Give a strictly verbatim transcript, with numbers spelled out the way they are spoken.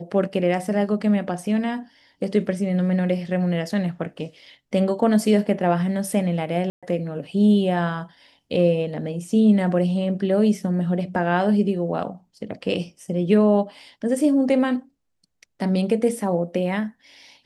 por querer hacer algo que me apasiona, estoy percibiendo menores remuneraciones, porque tengo conocidos que trabajan, no sé, en el área de la tecnología, eh, la medicina, por ejemplo, y son mejores pagados y digo, wow, ¿será que seré yo? No sé si es un tema también que te sabotea